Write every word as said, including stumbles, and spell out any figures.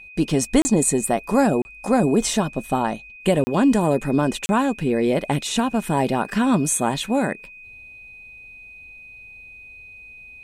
Because businesses that grow, grow with Shopify. Get a one dollar per month trial period at shopify.com slash work.